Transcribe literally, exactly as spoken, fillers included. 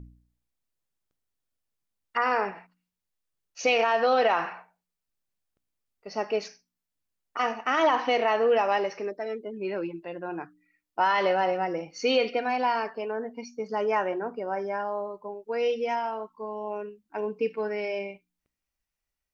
Ah, segadora. O sea, que es... Ah, ah, la cerradura, vale, es que no te había entendido bien, perdona. Vale, vale, vale. Sí, el tema de la que no necesites la llave, ¿no? Que vaya o con huella o con algún tipo de...